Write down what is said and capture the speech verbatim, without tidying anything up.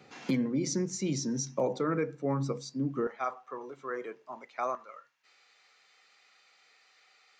In recent seasons, alternative forms of snooker have proliferated on the calendar.